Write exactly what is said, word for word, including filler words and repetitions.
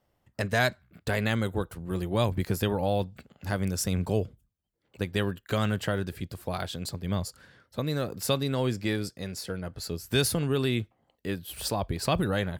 And that dynamic worked really well because they were all having the same goal. Like they were gonna try to defeat the Flash and something else. Something that something always gives in certain episodes. This one really is sloppy. Sloppy writing,